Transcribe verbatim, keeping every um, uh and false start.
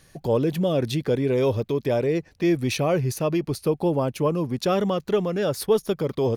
હું કોલેજમાં અરજી કરી રહ્યો હતો ત્યારે તે વિશાળ હિસાબી પુસ્તકો વાંચવાનો વિચાર માત્ર મને અસ્વસ્થ કરતો હતો.